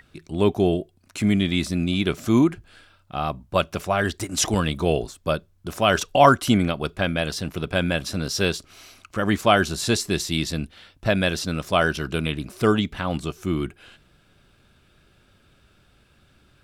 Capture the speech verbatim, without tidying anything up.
local communities in need of food, uh, but the Flyers didn't score any goals. But the Flyers are teaming up with Penn Medicine for the Penn Medicine Assist. For every Flyers assist this season, Penn Medicine and the Flyers are donating thirty pounds of food